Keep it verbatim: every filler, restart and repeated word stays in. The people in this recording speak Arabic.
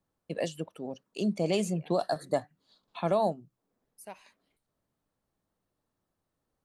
يبقاش دكتور. انت لازم حقيقة. توقف ده، حرام. صح.